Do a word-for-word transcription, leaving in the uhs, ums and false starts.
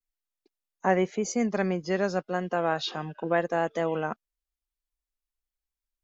Edifici entre mitgeres de planta baixa, amb coberta de teula.